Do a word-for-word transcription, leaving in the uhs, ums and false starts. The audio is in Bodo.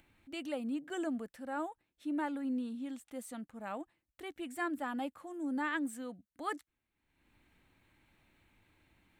देग्लायनि गोलोम बोथोराव हिमालयनि हिल स्टेशनफोराव ट्रेफिक जाम जानायखौ नुना आं जोबोद